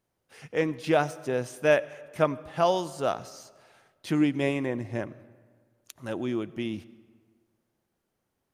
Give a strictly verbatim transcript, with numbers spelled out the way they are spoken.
and justice that compels us to remain in him, that we would be